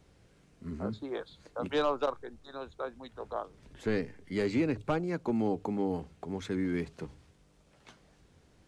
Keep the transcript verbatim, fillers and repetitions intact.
Uh-huh. Así es. También y... los argentinos están muy tocados. Sí. ¿Y allí en España cómo, cómo, cómo se vive esto?